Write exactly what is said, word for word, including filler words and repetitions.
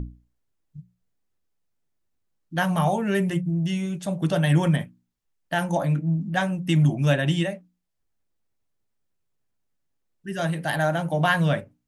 Đang máu lên lịch đi trong cuối tuần này luôn này. Đang gọi, đang tìm đủ người là đi đấy. Bây giờ hiện tại là đang có ba người.